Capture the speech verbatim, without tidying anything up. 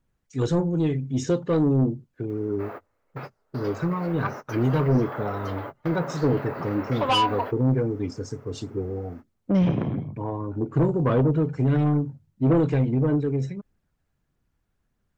여성분이 있었던 그, 그 상황이 아, 아니다 보니까 생각지도 못했던 그런 경우가 그런 경우도 있었을 것이고, 네. 어, 뭐 그런 거 말고도 그냥, 이거는 그냥 일반적인 생각,